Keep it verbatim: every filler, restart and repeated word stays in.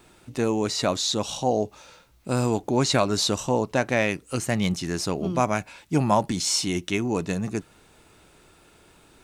的我小时候，呃，我国小的时候，大概二三年级的时候，嗯、我爸爸用毛笔写给我的那个